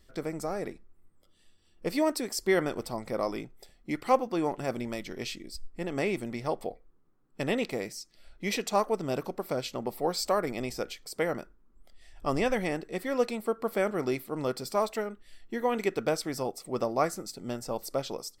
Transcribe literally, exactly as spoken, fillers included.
of anxiety. If you want to experiment with Tongkat Ali, you probably won't have any major issues, and it may even be helpful. In any case, you should talk with a medical professional before starting any such experiment. On the other hand, if you're looking for profound relief from low testosterone, you're going to get the best results with a licensed men's health specialist,